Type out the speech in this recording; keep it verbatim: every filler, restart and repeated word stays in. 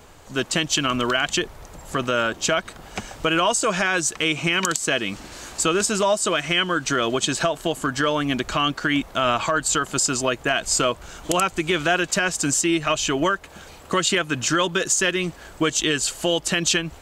the tension on the ratchet for the chuck, but it also has a hammer setting. So this is also a hammer drill, which is helpful for drilling into concrete, uh, hard surfaces like that. So we'll have to give that a test and see how she'll work. Of course, you have the drill bit setting, which is full tension.